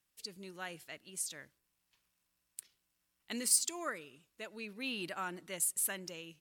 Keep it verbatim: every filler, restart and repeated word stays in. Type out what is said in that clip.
of new life at Easter. And the story that we read on this Sunday